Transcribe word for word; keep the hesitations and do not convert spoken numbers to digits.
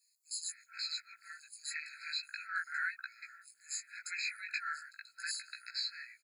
When she returned, I did the same.